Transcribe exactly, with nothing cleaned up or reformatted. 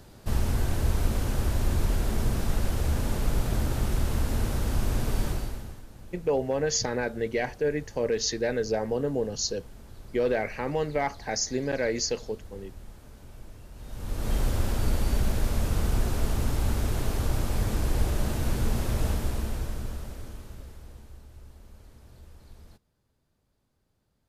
این به عنوان سند نگه دارید تا رسیدن زمان مناسب یا در همان وقت تسلیم رئیس خود کنید.